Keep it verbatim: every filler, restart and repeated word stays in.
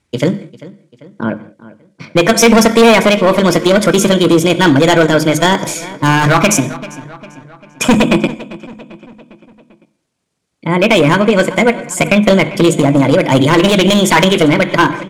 ये फिल्म और देख कब सेट हो सकती है या फिर एक वो फिल्म हो सकती है, वो छोटी सी फिल्म की थी, इसने इतना मजेदार रोल था उसमें इसका, रॉकेट सिंह। लेट आई है हाँ, वो भी हो सकता है, बट सेकंड फिल्म एक्चुअली इसकी याद नहीं आ रही है, बट आएगी हाँ, लेकिन ये बिगनिंग स्टार्टिंग की फिल्म है, बट हाँ